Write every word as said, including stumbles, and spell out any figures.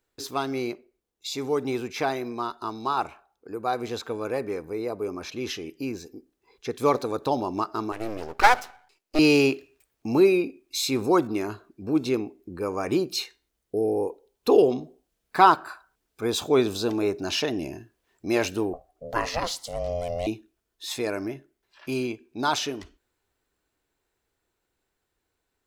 С вами сегодня изучаем Маамар Любавического Ребе Ваеяба Машлиши из четвертого тома Маамарим Милукат. И мы сегодня будем говорить о том, как происходит взаимоотношение между божественными сферами и нашим